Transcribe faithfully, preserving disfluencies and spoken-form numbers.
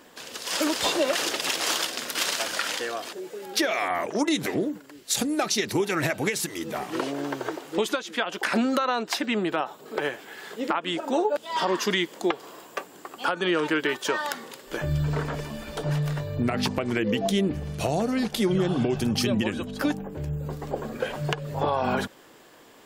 별로 튀네. 자, 우리도 선낚시에 도전을 해보겠습니다. 보시다시피 아주 간단한 칩입니다. 네. 납이 있고 바로 줄이 있고 바늘이 연결돼 있죠. 네. 낚싯바늘에 미낀 벌을 끼우면 모든 준비는 끝. 네. 아,